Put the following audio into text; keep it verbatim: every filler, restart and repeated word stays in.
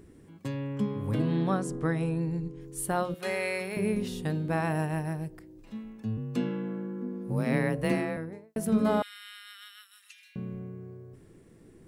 We must bring salvation back where there is love.